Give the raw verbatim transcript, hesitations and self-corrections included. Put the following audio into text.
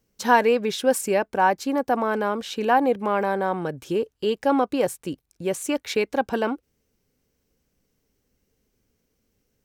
झारे विश्वस्य प्राचीनतमानां शिलानिर्माणानां मध्ये एकम् अपि अस्ति, यस्य क्षेत्रफलं